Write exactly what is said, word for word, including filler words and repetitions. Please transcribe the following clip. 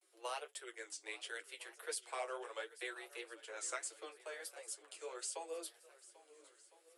A lot of Two Against Nature. It featured Chris Powder, one of my very favorite jazz saxophone players, playing some killer solos.